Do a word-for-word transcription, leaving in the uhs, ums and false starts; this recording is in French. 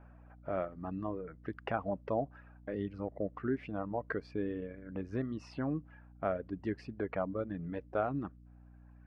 heu, maintenant, heu, plus de quarante ans et ils ont conclu finalement que c'est les émissions, heu, de dioxyde de carbone et de méthane